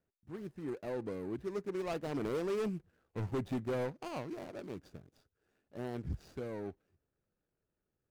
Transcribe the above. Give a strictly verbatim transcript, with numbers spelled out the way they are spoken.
breathe through your elbow, would you look at me like I'm an alien? Or would you go, oh, yeah, that makes sense? And so